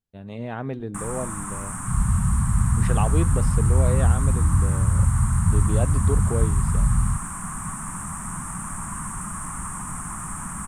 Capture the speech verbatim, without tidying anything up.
يعني ايه عامل اللي هو ال- مش العبيط، بس اللي هو ايه عامل ال- اللي بيأدي الدور كويس يعني.